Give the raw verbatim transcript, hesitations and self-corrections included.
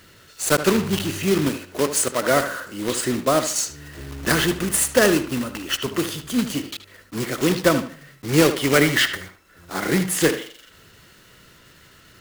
Сотрудники фирмы «Кот в сапогах» и его сын Барс даже и представить не могли, что похититель не какой-нибудь там мелкий воришка, а рыцарь.